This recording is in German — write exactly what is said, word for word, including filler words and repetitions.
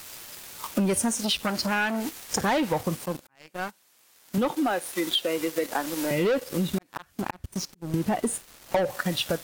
Und jetzt hast du dich spontan drei Wochen vom Eiger nochmal für ein Trail-Event angemeldet. Und ich meine, achtundachtzig Kilometer ist auch kein Spaziergang.